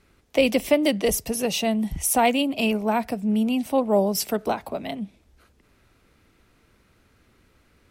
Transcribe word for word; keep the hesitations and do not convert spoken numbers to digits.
They defended this position, citing a lack of meaningful roles for Black women.